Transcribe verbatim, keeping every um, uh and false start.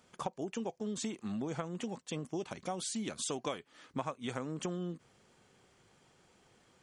確保中國公司唔會向中國政府提交私人數據。默克爾向中